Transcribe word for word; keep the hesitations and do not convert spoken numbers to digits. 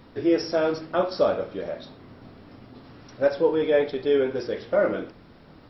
hear sounds outside of your head. That's what we're going to do in this experiment.